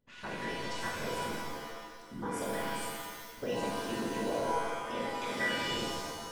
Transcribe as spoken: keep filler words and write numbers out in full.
hydrated metabolism, muscle mass plays a huge role in energy